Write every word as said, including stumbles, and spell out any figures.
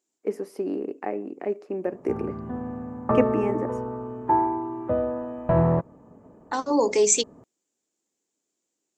eso sí hay, hay que invertirle. ¿Qué piensas? Ah, ok, sí.